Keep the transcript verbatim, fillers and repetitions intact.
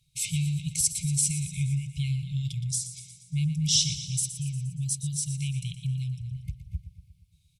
Few exclusive European orders, membership with firm was also limited in number.